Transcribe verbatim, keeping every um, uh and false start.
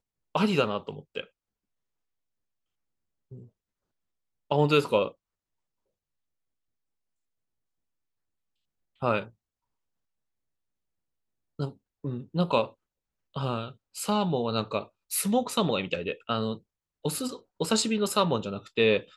ありだなと思って。うん、あ、本当ですか？はい。な、うん、なんか、はい。サーモンはなんか、スモークサーモンがいいみたいで、あの、おす、お刺身のサーモンじゃなくて、